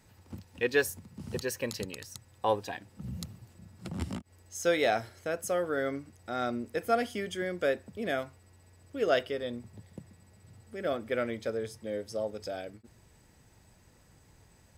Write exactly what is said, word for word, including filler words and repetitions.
It just, it just continues all the time. So yeah, that's our room. Um, it's not a huge room, but, you know, we like it, and we don't get on each other's nerves all the time.